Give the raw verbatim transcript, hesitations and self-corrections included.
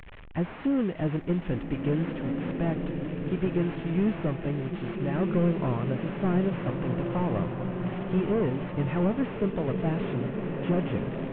As soon as an infant begins to expect, he begins to use something which is now going on as a sign of something to follow. He is, in however simple a fashion, judging